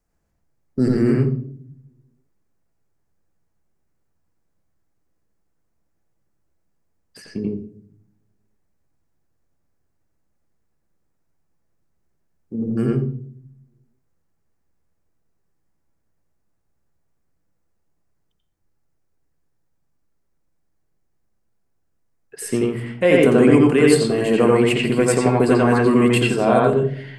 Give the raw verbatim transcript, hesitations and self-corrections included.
Uhum. Sim. Uhum. Sim. É, e também o preço, né? Geralmente aqui vai ser uma coisa mais gourmetizada.